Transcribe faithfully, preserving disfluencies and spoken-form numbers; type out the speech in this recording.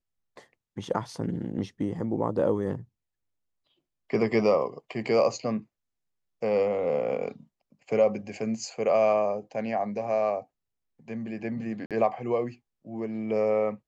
مش احسن، مش بيحبوا بعض قوي يعني. كده كده كده كده اصلا. آه، فرقة بالديفنس، فرقة تانية عندها ديمبلي ديمبلي بيلعب حلو قوي، وال